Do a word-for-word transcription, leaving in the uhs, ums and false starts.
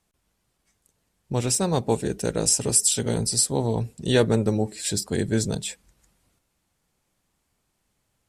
"Może sama powie teraz rozstrzygające słowo i ja będę mógł wszystko jej wyznać."